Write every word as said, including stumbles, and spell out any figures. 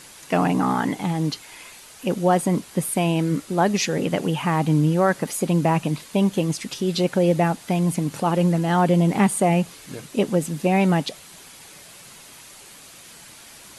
going on. And it wasn't the same luxury that we had in New York of sitting back and thinking strategically about things and plotting them out in an essay. Yeah. It was very much